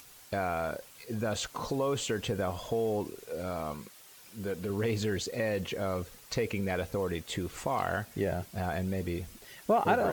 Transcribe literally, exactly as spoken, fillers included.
uh, thus closer to the whole, um, the, the razor's edge of taking that authority too far. Yeah. Uh, and maybe... Well, I don't,